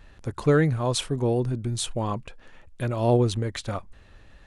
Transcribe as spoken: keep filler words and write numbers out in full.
The clearinghouse for gold had been swamped, and all was mixed up.